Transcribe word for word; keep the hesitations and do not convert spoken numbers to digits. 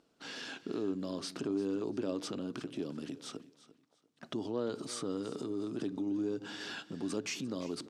nástroje obrácené proti Americe. Tohle se reguluje nebo začíná ve